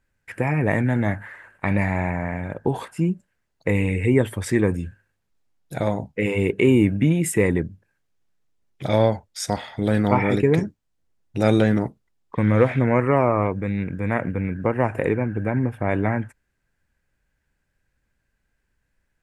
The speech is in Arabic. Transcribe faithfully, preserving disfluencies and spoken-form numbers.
عرفتها لان انا انا اختي آه، هي الفصيله دي. اه. آه، A B سالب. اه صح، الله ينور صح عليك كده. كده. لا، الله ينور. كنا رحنا مره بن... بن... بنتبرع تقريبا بدم، فقال لها